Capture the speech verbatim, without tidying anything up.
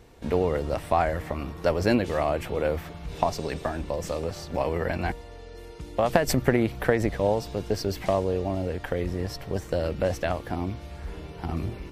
Door, the fire from that was in the garage would have possibly burned both of us while we were in there. Well, I've had some pretty crazy calls, but this was probably one of the craziest with the best outcome. Um,